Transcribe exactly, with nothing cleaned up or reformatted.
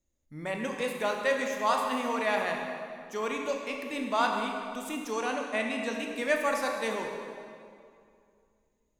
ਮੈਨੂੰ ਇਸ ਗੱਲ 'ਤੇ ਵਿਸ਼ਵਾਸ ਨਹੀਂ ਹੋ ਰਿਹਾ ਹੈ! ਚੋਰੀ ਤੋਂ ਇੱਕ ਦਿਨ ਬਾਅਦ ਹੀ ਤੁਸੀਂ ਚੋਰਾਂ ਨੂੰ ਇੰਨੀ ਜਲਦੀ ਕਿਵੇਂ ਫੜ ਸਕਦੇ ਹੋ?